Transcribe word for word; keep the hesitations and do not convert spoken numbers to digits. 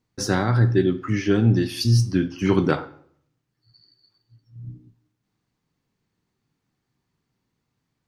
Éléazar était le plus jeune des fils de Ďurda.